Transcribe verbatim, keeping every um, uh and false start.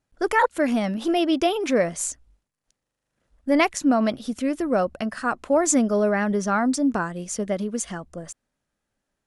Look out for him, he may be dangerous." The next moment he threw the rope and caught poor Zingle around his arms and body so that he was helpless.